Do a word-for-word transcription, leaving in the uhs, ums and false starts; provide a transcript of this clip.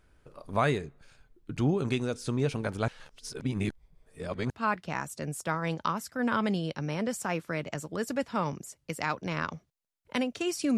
Weil du im Gegensatz zu mir schon ganz lange podcast and starring Oscar nominee Amanda Seyfried as Elizabeth Holmes is out now. And in case you